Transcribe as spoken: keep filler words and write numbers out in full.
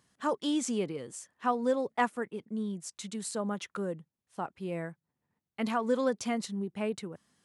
How easy it is, how little effort it needs to do so much good, thought Pierre, and how little attention we pay to it.